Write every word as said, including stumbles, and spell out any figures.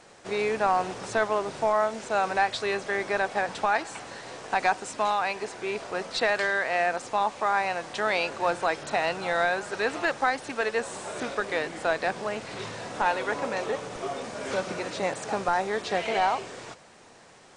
Viewed on several of the forums. Um, it actually is very good. I've had it twice. I got the small Angus beef with cheddar and a small fry and a drink was like ten euros. It is a bit pricey, but it is super good, so I definitely highly recommend it. So if you get a chance to come by here, check it out.